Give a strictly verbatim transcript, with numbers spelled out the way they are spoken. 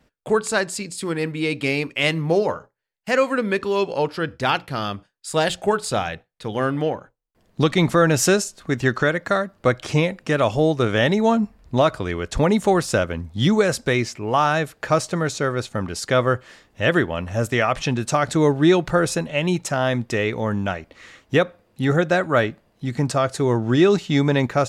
courtside seats to an N B A game, and more. Head over to MichelobUltra.com slash courtside to learn more. Looking for an assist with your credit card, but can't get a hold of anyone? Luckily, with twenty-four seven U S-based live customer service from Discover, everyone has the option to talk to a real person anytime, day or night. Yep, you heard that right. You can talk to a real human in customer